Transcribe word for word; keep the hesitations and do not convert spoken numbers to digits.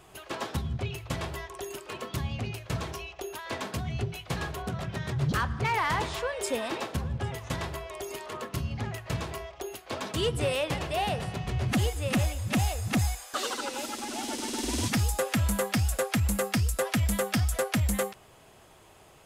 আপনারা শুনছেন DJ Ritesh DJ Ritesh